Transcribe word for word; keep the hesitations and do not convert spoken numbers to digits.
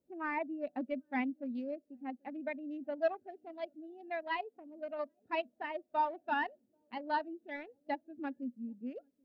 Can I be a good friend for you? Because everybody needs a little person like me in their life. I'm a little pint-sized ball of fun. I love insurance just as much as you do.